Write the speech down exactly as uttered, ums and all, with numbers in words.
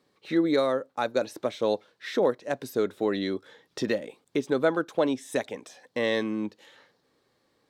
Here we are. I've got a special short episode for you today. It's November twenty-second, and